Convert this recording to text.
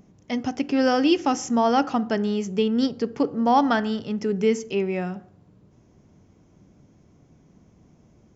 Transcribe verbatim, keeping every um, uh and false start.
and particularly for smaller companies they need to put more money into this area